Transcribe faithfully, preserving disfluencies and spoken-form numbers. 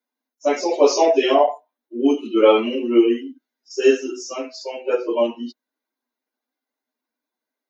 cinq cent soixante et un route de la Mongerie, seize, cinq cent quatre-vingt-dix.